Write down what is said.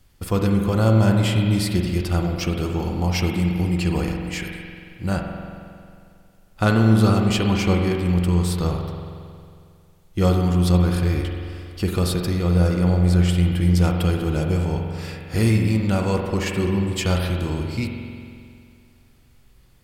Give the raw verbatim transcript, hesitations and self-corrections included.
استفاده میکنم معنیش این نیست که دیگه تموم شده و ما شدیم اونی که باید میشدیم. نه، هنوز همیشه ما شاگردیم و تو استاد. یاد اون روزا بخیر که کاست یاد ایامو میذاشتیم تو این ضبطای دولبه و هی این نوار پشت و رو میچرخید و هیچ